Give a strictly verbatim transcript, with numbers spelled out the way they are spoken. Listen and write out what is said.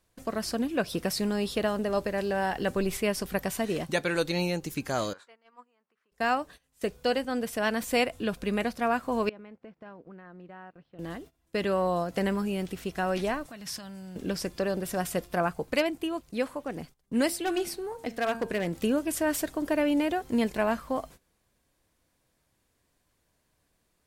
Por razones lógicas, si uno dijera dónde va a operar la, la policía, eso fracasaría. Ya, pero lo tienen identificado. Tenemos identificado sectores donde se van a hacer los primeros trabajos. Obviamente está una mirada regional, pero tenemos identificado ya cuáles son los sectores donde se va a hacer trabajo preventivo. Y ojo con esto, no es lo mismo el trabajo preventivo que se va a hacer con Carabineros, ni el trabajo